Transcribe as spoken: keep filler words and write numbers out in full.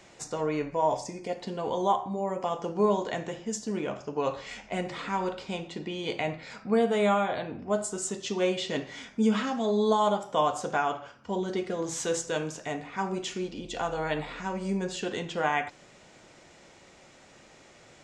The story evolves, you get to know a lot more about the world and the history of the world and how it came to be and where they are and what's the situation. You have a lot of thoughts about political systems and how we treat each other and how humans should interact.